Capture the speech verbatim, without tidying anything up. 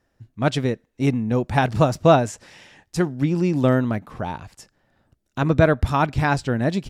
much of it in Notepad plus plus, to really learn my craft. I'm a better podcaster and educator